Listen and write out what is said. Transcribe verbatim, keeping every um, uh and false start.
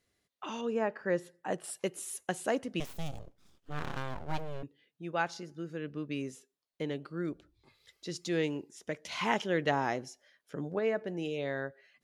Oh yeah, Chris. It's it's a sight to be seen. Uh, when you watch these blue-footed boobies in a group just doing spectacular dives from way up in the air